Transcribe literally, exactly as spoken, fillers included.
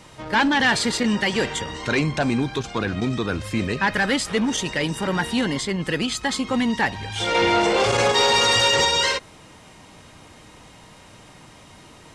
Cámara sesenta y ocho. treinta minutos por el mundo del cine. A través de música, informaciones, entrevistas y comentarios.